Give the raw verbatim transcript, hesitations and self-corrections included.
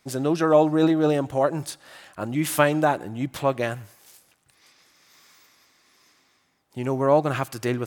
And those are all really, really important. And you find that and you plug in. You know, we're all going to have to deal with